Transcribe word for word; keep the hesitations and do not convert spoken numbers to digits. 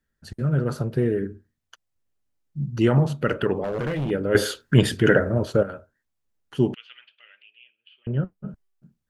Es bastante, digamos, perturbadora y a la vez inspiradora, ¿no? O sea, supuestamente Paganini en un sueño